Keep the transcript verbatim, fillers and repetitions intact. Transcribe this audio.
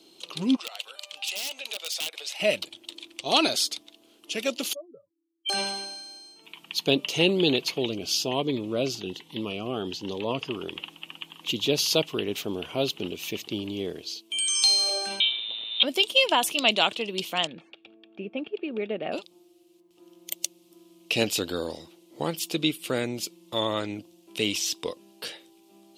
screwdriver jammed into the side of his head. Honest. Check out the photo. Spent ten minutes holding a sobbing resident in my arms in the locker room. She just separated from her husband of fifteen years. I'm thinking of asking my doctor to be friends. Do you think he'd be weirded out? Cancer girl wants to be friends on Facebook.